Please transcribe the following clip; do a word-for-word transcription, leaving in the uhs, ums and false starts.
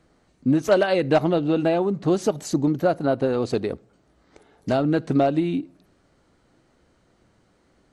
نصلاء يدخم بزولنا يون توسق تسقمتات نات وسديم نامنت مالي